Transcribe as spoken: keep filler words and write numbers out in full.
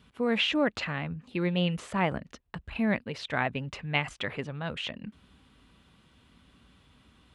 For a short time he remained silent, apparently striving to master his emotion.